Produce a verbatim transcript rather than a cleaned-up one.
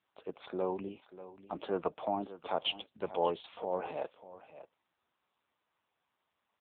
it slowly, slowly until the point touched the boy's forehead.